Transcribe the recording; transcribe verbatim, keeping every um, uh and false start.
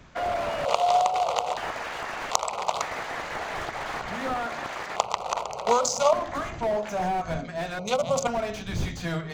We are, we're so grateful to have him. And the other person I want to introduce you to